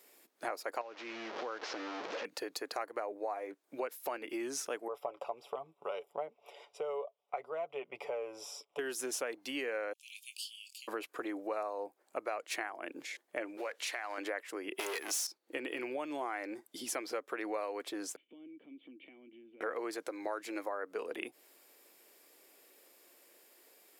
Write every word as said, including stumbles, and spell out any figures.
how psychology works and to, to talk about why, what fun is, like where fun comes from. Right. Right. So I grabbed it because there's this idea that I think he covers pretty well about challenge and what challenge actually is. In in one line, he sums it up pretty well, which is, fun comes from challenges that are always at the margin of our ability.